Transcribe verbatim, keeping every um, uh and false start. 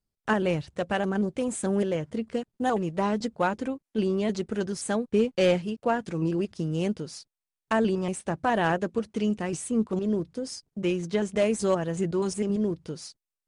Alerta para manutenção elétrica, na unidade quatro, linha de produção P R quatro mil e quinhentos. A linha está parada por trinta e cinco minutos, desde as dez horas e doze minutos.